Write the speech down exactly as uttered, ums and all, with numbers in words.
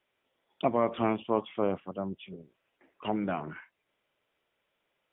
about transport fare for them to come down.